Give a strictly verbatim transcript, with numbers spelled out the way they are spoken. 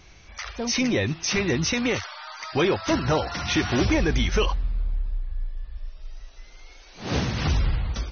青年千人千面，唯有奋斗是不变的底色。